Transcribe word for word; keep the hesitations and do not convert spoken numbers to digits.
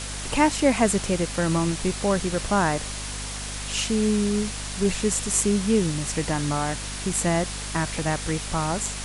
The cashier hesitated for a moment before he replied. "She wishes to see you, Mister Dunbar," he said, after that brief pause.